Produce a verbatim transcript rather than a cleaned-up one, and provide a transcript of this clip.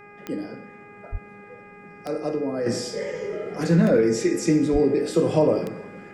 you know, otherwise, I don't know, it's, it seems all a bit sort of hollow.